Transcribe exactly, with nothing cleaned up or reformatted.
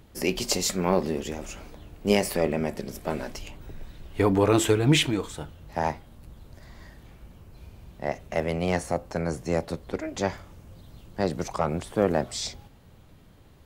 İki çeşme oluyor yavrum. Niye söylemediniz bana diye. Ya Boran söylemiş mi yoksa? He. E, evi niye sattınız diye tutturunca mecbur kalmış söylemiş.